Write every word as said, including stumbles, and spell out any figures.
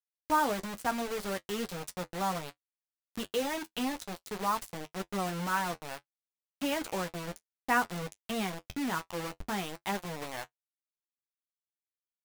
Flowers in summer resort agents were blowing. The air and answers to Lawson were growing milder. Hand organs, fountains, and pinochle were playing everywhere.